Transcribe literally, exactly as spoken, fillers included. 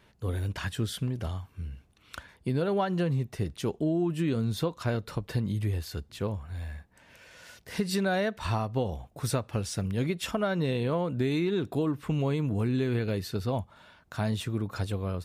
노래는 다 좋습니다. 음. 이 노래 완전 히트했죠. 오 주 연속 가요 톱텐 일 위 했었죠. 네. 태진아의 바보 구사팔삼 여기 천안이에요. 내일 골프 모임 원래회가 있어서 간식으로 가져가,